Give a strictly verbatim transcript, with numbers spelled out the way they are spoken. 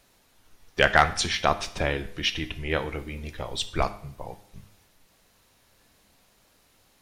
Der ganze Stadtteil besteht mehr oder weniger aus Plattenbauten.